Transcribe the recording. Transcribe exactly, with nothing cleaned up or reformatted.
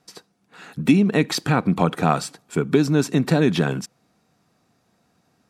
dem Expertenpodcast für Business Intelligence.